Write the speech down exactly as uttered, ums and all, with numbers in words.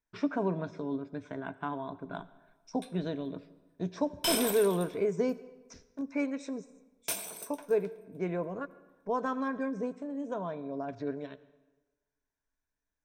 Turşu kavurması olur mesela kahvaltıda. Çok güzel olur. E, çok da güzel olur. E, zeytin peynir şimdi çok garip geliyor bana. Bu adamlar diyorum zeytini ne zaman yiyorlar diyorum yani.